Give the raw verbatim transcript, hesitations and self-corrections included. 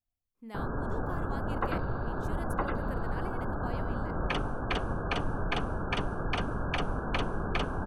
நான் புது கார் வாங்கியிருக்கேன். இன்சூரன்ஸ் போட்டிருக்கிறதுனால எனக்கு பயம் இல்ல.